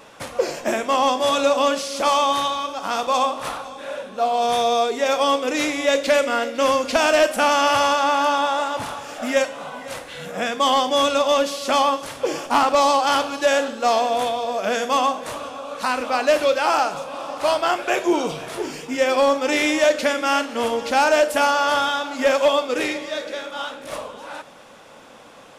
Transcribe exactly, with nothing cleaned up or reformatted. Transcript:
امام العشاق ابا لای عمریه که من نوکرتم. امام العشاق ابا عبدالله امام هر بله دو دست با من بگو. یه عمریه که من نوکرتم، یه عمریه که من